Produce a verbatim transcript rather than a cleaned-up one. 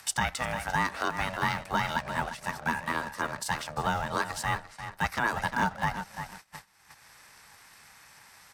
Stay tuned for that. Hop in today and play. Let me know what you think about it down in the comment section below. And like I said, if I come out with an update